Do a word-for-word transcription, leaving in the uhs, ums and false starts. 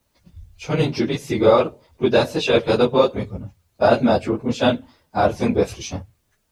چون اینجوری سیگار رو دست شرکتا باد میکنه، بعد مجبور میشن ارزون بفروشن.